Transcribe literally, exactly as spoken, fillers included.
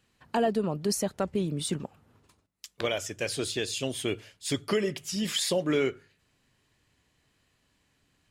à la demande de certains pays musulmans. Voilà, cette association, ce, ce collectif semble